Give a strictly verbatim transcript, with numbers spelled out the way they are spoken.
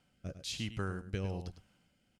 a cheaper build